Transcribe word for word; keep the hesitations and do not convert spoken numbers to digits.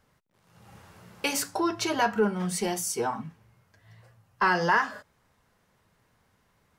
Escuche la pronunciación. Allah,